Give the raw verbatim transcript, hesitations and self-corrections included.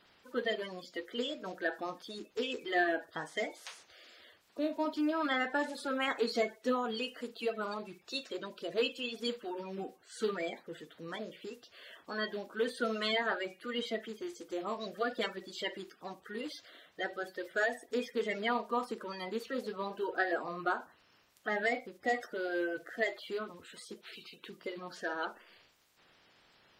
protagonistes clés, donc l'apprentie et la princesse. On continue, on a la page de sommaire et j'adore l'écriture vraiment du titre et donc qui est réutilisé pour le mot sommaire que je trouve magnifique. On a donc le sommaire avec tous les chapitres, et cetera. On voit qu'il y a un petit chapitre en plus, la postface. Et ce que j'aime bien encore, c'est qu'on a l'espèce de bandeau en bas avec quatre euh, créatures. Donc je sais plus du tout quel nom ça a.